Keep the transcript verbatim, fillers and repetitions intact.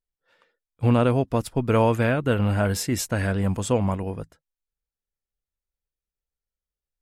Hon hade hoppats på bra väder den här sista helgen på sommarlovet.